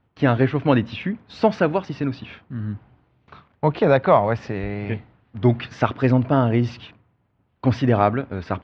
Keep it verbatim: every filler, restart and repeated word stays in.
qu'il y a un réchauffement des tissus sans savoir si c'est nocif. Mmh. Ok, d'accord, ouais, c'est... Okay. Donc ça ne représente pas un risque considérable, euh, ça